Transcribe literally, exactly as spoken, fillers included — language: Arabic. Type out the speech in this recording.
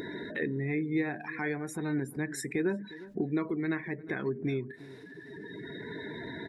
ان هي حاجه مثلا سناكس كده وبناكل منها حته او اتنين.